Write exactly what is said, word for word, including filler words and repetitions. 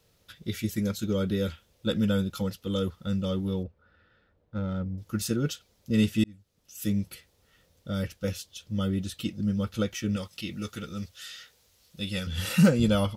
If you think that's a good idea, let me know in the comments below, and I will um, consider it. And if you think uh, it's best, maybe just keep them in my collection, I'll keep looking at them. Again, you know,